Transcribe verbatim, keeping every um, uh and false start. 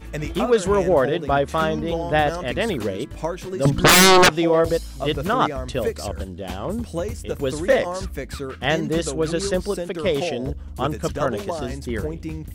And he was rewarded by finding that, at any rate, the plane of the orbit did not tilt up and down. It was fixed, and this was a simplification on Copernicus's theory.